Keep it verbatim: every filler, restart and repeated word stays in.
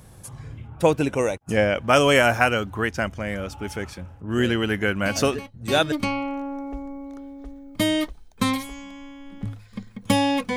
Totally correct. Yeah. By the way, I had a great time playing uh, Split Fiction. Really, really good, man. So you have it.